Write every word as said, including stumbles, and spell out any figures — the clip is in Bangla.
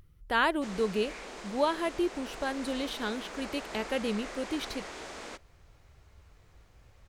তাঁর উদ্যোগে গুয়াহাটি পুষ্পাঞ্জলি সাংস্কৃতিক একাডেমি প্রতিষ্ঠিত হয়।